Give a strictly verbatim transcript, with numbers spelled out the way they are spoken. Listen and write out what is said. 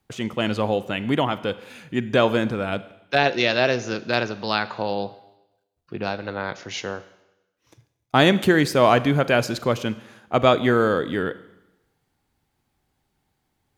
Kardashian clan is a whole thing. We don't have to delve into that. That yeah, that is a that is a black hole. We dive into that for sure. I am curious though. I do have to ask this question about your your